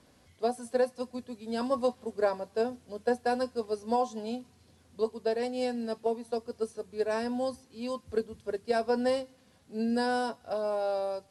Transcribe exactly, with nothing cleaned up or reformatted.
Това са средства, които ги няма в програмата, но те станаха възможни благодарение на по-високата събираемост и от предотвратяване на а,